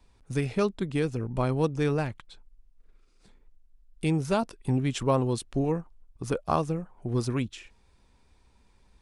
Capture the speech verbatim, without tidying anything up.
They held together by what they lacked. In that in which one was poor, the other was rich.